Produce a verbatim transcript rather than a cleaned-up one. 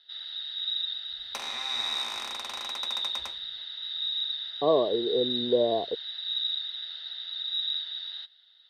آه ال ال